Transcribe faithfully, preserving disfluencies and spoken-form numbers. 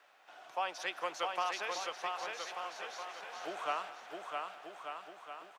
Fine sequence of passes. Bucha, Bucha, Bucha, Bucha.